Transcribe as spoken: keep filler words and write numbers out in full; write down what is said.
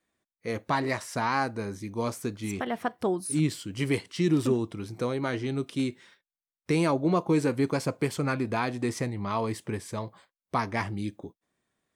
é, palhaçadas e gosta de... Espalhafatoso. Isso, divertir os outros. Então eu imagino que tem alguma coisa a ver com essa personalidade desse animal, a expressão pagar mico.